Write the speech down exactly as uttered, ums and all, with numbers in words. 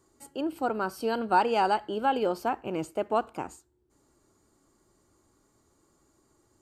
Información variada y valiosa en este podcast.